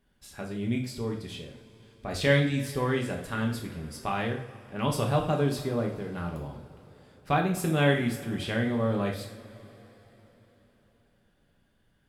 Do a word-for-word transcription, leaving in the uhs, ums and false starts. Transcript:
has a unique story to share. By sharing these stories, at times we can inspire and also help others feel like they're not alone. Finding similarities through sharing of our life